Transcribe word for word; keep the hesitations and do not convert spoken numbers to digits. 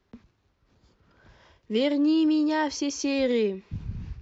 верни меня все серии